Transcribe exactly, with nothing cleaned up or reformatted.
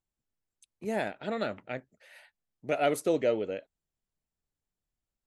Yeah, I don't know. I but I would still go with it.